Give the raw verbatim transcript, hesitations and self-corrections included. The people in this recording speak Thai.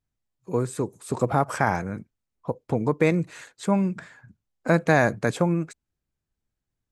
โอ้ยสุขสุขภาพขานะผมผมก็เป็นช่วงเออแต่แต่ช่วง